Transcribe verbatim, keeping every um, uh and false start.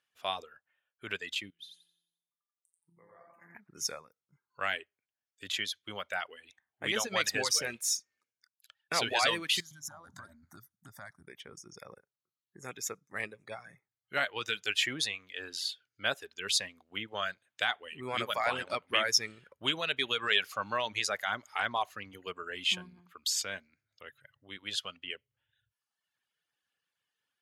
father, who do they choose? The zealot. Right. They choose, we want that way. We I guess don't it makes more way. sense. I don't so know why they would choose the zealot, but the, the fact that they chose the zealot. He's not just a random guy. Right. Well, they're, they're choosing is method. They're saying, we want that way. We want we a want violent, violent uprising. We, we want to be liberated from Rome. He's like, I'm I'm offering you liberation mm-hmm. from sin. Like we, we just want to be a